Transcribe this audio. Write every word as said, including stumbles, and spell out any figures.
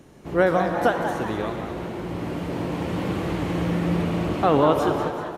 瑞芳站这里哦。啊，我要吃。